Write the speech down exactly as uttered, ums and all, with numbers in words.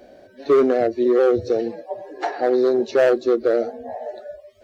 doing the years, and I was in charge of the